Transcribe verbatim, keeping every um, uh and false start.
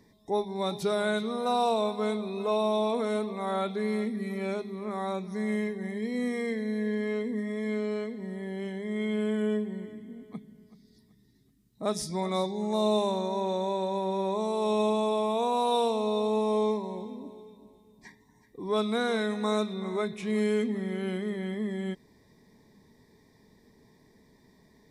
قوة إلا بالله العلي العظيم. حسبنا الله ونعم الوكيل.